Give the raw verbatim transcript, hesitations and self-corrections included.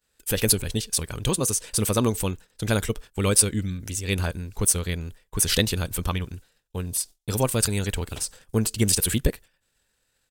vielleicht kennst du vielleicht nicht, ist doch egal. Ein Toastmaster ist so eine Versammlung von, so ein kleiner Club, wo Leute üben, wie sie Reden halten, kurze Reden, kurze Ständchen halten für ein paar Minuten und ihre Wortwahl trainieren, Rhetorik, alles. Und die geben sich dazu Feedback.